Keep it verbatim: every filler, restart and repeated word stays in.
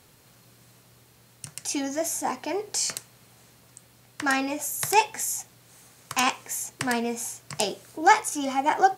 to the second minus six x minus eight. Let's see how that looks.